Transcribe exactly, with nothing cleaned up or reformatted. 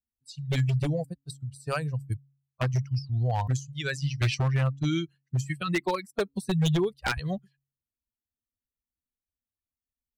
type de vidéo en fait, parce que c'est vrai que j'en fais pas du tout souvent. Hein. Je me suis dit vas-y, je vais changer un peu. Je me suis fait un décor exprès pour cette vidéo carrément.